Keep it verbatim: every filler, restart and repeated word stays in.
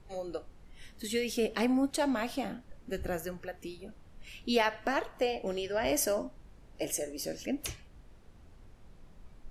mundo. Entonces yo dije, hay mucha magia detrás de un platillo. Y aparte, unido a eso, el servicio al cliente.